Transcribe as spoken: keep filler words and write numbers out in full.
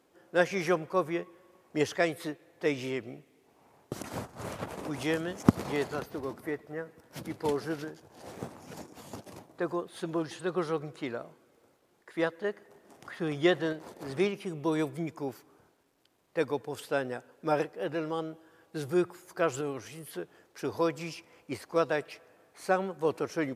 nasi ziomkowie, mieszkańcy tej ziemi. Pójdziemy dziewiętnastego kwietnia i położymy tego symbolicznego żonkila. Kwiatek, który jeden z wielkich bojowników tego powstania, Marek Edelman, zwykł w każdą rocznicę przychodzić i składać sam w otoczeniu